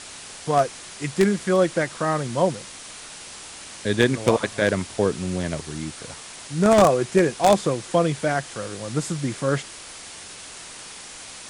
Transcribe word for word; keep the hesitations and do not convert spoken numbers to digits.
but it didn't feel like that crowning moment. It didn't feel like that important win over Yuta. No, it didn't. Also, funny fact for everyone, this is the first